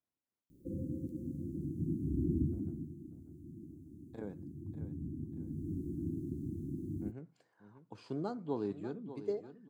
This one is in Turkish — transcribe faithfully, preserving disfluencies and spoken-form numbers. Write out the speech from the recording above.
Evet, evet, evet. Hı hı. O şundan dolayı diyorum, bir de